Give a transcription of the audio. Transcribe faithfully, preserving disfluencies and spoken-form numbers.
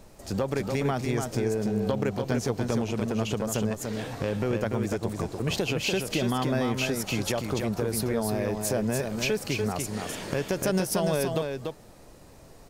Dobry klimat, jest, jest dobry potencjał ku temu, żeby te nasze baseny były taką wizytówką. Myślę, że wszystkie mamy i wszystkich dziadków interesują ceny, wszystkich nas. Te ceny są do